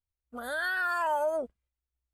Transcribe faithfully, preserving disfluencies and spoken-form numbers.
Meow.